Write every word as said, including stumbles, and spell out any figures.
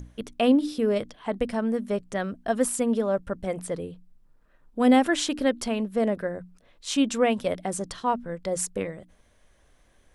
Amy Hewitt had become the victim of a singular propensity. Whenever she could obtain vinegar, she drank it as a toper does spirit.